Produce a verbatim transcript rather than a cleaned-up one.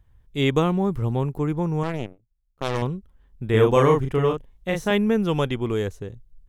এইবাৰ মই ভ্ৰমণ কৰিব নোৱাৰিম কাৰণ দেওবাৰৰ ভিতৰত এছাইনমেণ্ট জমা দিবলৈ আছে।